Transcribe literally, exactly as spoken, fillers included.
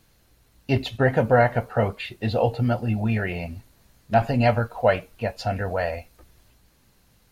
Its bric-a-brac approach is ultimately wearying; nothing ever quite gets underway.